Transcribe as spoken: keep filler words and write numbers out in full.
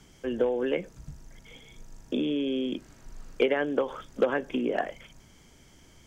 el doble, y eran dos, dos actividades.